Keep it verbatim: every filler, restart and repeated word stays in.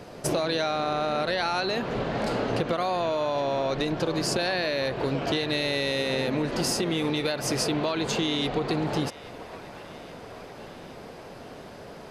Storia reale che però dentro di sé contiene moltissimi universi simbolici potentissimi.